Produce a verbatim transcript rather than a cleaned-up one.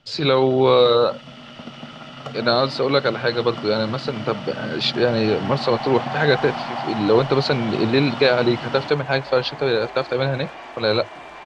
بس لو انا عاوز اقول لك على حاجه برضو، يعني مثلا طب يعني مرسى مطروح في حاجه تف... لو انت مثلا الليل جاي عليك هتعرف تعمل حاجه في الشتاء هتعرف تعملها هناك ولا لا؟